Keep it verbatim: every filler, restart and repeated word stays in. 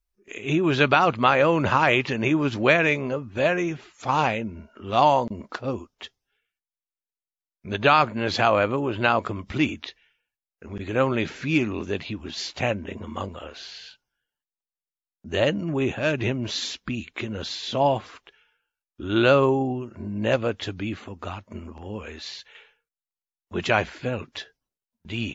He was about my own height, and he was wearing a very fine, long coat. The darkness, however, was now complete, and we could only feel that he was standing among us. Then we heard him speak in a soft, low, never-to-be-forgotten voice, which I felt deep